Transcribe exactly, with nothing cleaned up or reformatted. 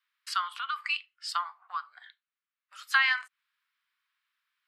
Są z lodówki, są chłodne. Wrzucając